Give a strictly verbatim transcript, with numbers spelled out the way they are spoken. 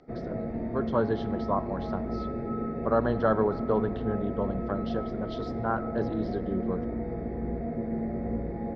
extent. Virtualization makes a lot more sense. But our main driver was building community, building friendships, and that's just not as easy to do virtually.